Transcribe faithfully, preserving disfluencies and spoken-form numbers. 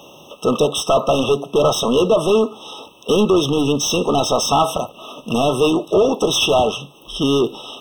Tanto é que o Estado está em recuperação. E ainda veio, em dois mil e vinte e cinco, nessa safra, né, veio outra estiagem, que